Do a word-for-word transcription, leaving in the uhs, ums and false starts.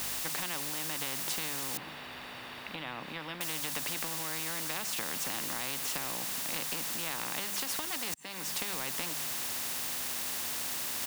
you're kind of limited to, you know, you're limited to the people who are your investors then, right? So, it, it, yeah, it's just one of these things, too. I think